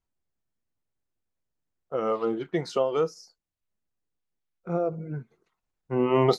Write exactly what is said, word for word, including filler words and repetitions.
Äh, meine Lieblingsgenres? Ähm, hm,